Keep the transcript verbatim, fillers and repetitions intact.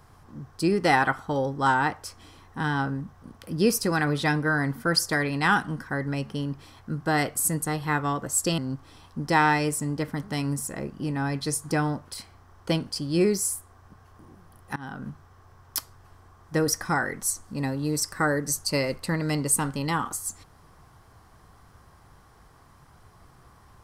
do that a whole lot. Um, used to when I was younger and first starting out in card making, but since I have all the stand dies and different things, I, you know, I just don't think to use um, those cards, you know, use cards to turn them into something else.